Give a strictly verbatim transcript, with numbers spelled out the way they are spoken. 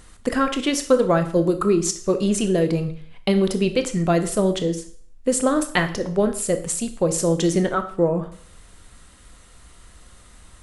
The cartridges for the rifle were greased for easy loading and were to be bitten by the soldiers. This last act at once set the sepoy soldiers in an uproar.